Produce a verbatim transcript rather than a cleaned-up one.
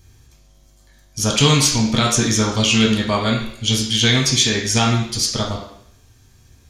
"Zacząłem swą pracę i zauważyłem niebawem, że zbliżający się egzamin to sprawa